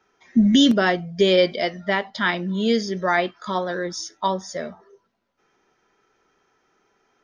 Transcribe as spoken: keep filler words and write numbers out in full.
Biba did at that time use bright colors also.